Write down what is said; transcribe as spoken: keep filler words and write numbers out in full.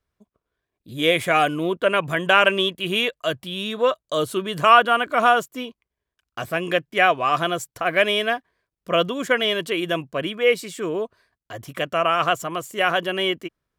एषा नूतनभण्डारनीतिः अतीव असुविधाजनकः अस्ति, असङ्गत्या वाहनस्थगनेन, प्रदूषणेन च इदं परिवेशिषु अधिकतराः समस्याः जनयति।